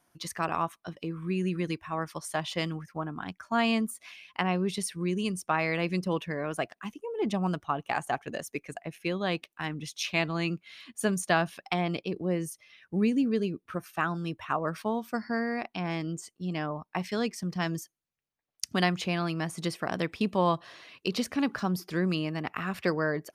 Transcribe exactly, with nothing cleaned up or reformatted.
Just got off of a really, really powerful session with one of my clients, and I was just really inspired. I even told her, I was like, I think I'm going to jump on the podcast after this because I feel like I'm just channeling some stuff. And it was really, really profoundly powerful for her. And, you know, I feel like sometimes when I'm channeling messages for other people, it just kind of comes through me. And then afterwards,